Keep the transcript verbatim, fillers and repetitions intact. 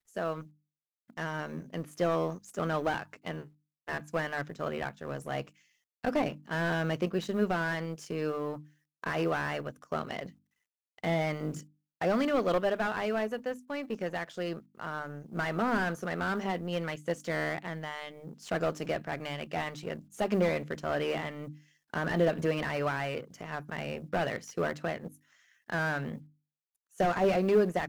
So, um, and still, still no luck. And that's when our fertility doctor was like, okay, um, I think we should move on to I U I with Clomid. And I only knew a little bit about I U Is at this point because actually um, my mom, so my mom had me and my sister and then struggled to get pregnant again. She had secondary infertility and um, ended up doing an I U I to have my brothers who are twins. Um, so I, I knew exactly